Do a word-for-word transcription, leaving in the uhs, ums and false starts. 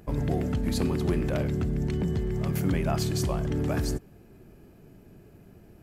on the wall through someone's window. And for me, that's just like the best.